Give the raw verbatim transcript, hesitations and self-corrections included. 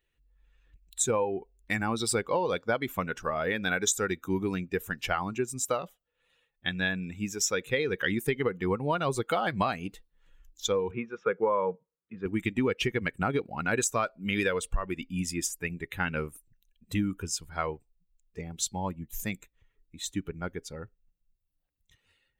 So, and I was just like, oh, like that'd be fun to try. And then I just started Googling different challenges and stuff. And then he's just like, hey, like, are you thinking about doing one? I was like, oh, I might. So he's just like, well, he's like, we could do a chicken McNugget one. I just thought maybe that was probably the easiest thing to kind of do because of how damn small you'd think these stupid nuggets are.